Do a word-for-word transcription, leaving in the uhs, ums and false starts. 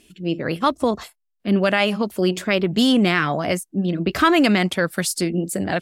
to be very helpful. And what I hopefully try to be now as, you know, becoming a mentor for students in medical